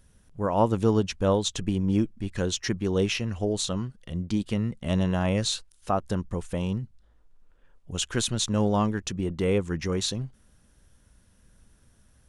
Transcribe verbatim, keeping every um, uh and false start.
Were all the village bells to be mute because tribulation wholesome and Deacon Ananias thought them profane? Was Christmas no longer to be a day of rejoicing?